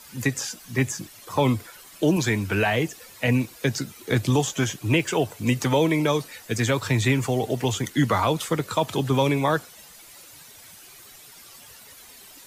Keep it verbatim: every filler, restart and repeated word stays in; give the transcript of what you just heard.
dit, dit gewoon onzinbeleid. En het, het lost dus niks op. Niet de woningnood. Het is ook geen zinvolle oplossing überhaupt voor de krapte op de woningmarkt.